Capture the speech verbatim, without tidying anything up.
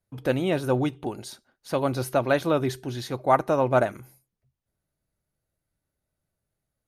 L'obtenir és de vuit punts, segons estableix la disposició quarta del barem.